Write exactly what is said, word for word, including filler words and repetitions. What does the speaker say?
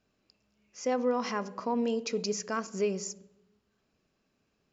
Several have come in to discuss this.